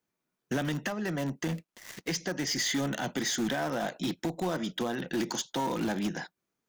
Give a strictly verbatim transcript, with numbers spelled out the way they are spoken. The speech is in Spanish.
Lamentablemente, esta decisión apresurada y poco habitual le costó la vida.